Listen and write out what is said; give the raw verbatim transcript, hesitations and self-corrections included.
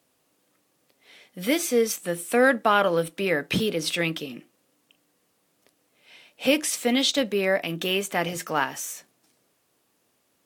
This is the third bottle of beer Pete is drinking. Hicks finished a beer and gazed at his glass.